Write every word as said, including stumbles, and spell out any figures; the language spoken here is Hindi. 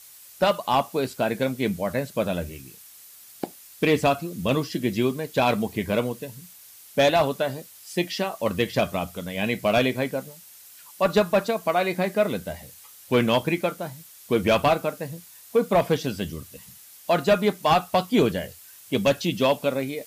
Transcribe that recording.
तब आपको इस कार्यक्रम की इंपॉर्टेंस पता लगेगी। प्रिय साथियों, मनुष्य के जीवन में चार मुख्य कर्म होते हैं। पहला होता है शिक्षा और दीक्षा प्राप्त करना, यानी पढ़ाई लिखाई करना। और जब बच्चा पढ़ाई लिखाई कर लेता है, कोई नौकरी करता है, कोई व्यापार करते हैं, कोई प्रोफेशन से जुड़ते हैं, और जब ये बात पक्की हो जाए कि बच्ची जॉब कर रही है,